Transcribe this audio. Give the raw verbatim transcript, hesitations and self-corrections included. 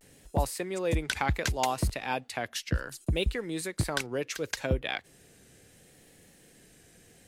while simulating packet loss to add texture. Make your music sound rich with codec.